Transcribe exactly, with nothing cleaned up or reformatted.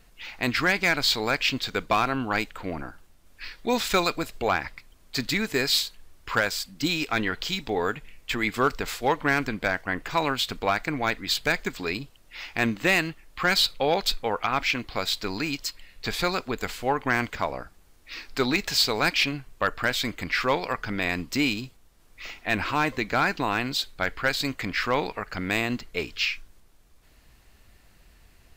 and drag out a selection to the bottom right corner. We'll fill it with black. To do this, press D on your keyboard to revert the foreground and background colors to black and white respectively, and then press Alt or Option plus Delete to fill it with the foreground color. Delete the selection by pressing Control or Command D, and hide the guidelines by pressing Control or Command H.